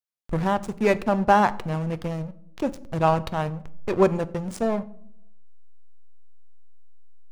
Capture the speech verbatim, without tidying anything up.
Perhaps if he had come back now and again, just at odd times, it wouldn't have been so.